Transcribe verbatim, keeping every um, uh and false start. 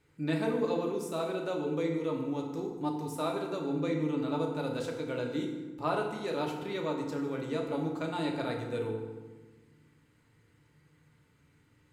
ನೆಹರು ಅವರು ಸಾವಿರದ ಒಂಬೈನೂರ ಮೂವತ್ತು ಮತ್ತು ಸಾವಿರದ ಒಂಬೈನೂರ ನಲವತ್ತರ ದಶಕಗಳಲ್ಲಿ ಭಾರತೀಯ ರಾಷ್ಟ್ರೀಯವಾದಿ ಚಳುವಳಿಯ ಪ್ರಮುಖ ನಾಯಕರಾಗಿದ್ದರು.